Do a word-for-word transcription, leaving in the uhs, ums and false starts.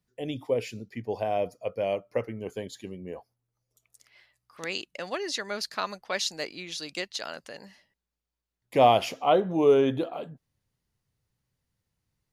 any question that people have about prepping their Thanksgiving meal. Great. And what is your most common question that you usually get, Jonathan? Gosh, I would... I,